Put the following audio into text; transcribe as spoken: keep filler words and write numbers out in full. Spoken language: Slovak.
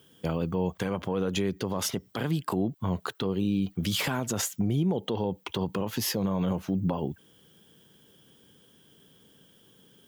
Lebo treba povedať, že je to vlastne prvý klub, ktorý vychádza mimo toho, toho profesionálneho futbalu.